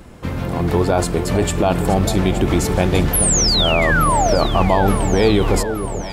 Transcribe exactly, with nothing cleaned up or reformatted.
on those aspects, which platforms you need to be spending um, the amount, where your